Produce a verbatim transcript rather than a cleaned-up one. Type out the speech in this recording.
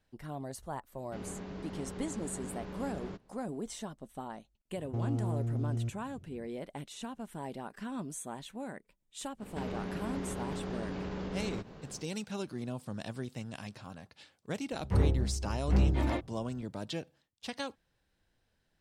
commerce platforms. Because businesses that grow, grow with Shopify. Get a one dollar per month trial period at shopify.com slash work. Shopify.com slash work. Hey, it's Danny Pellegrino from Everything Iconic. Ready to upgrade your style game without blowing your budget? Check out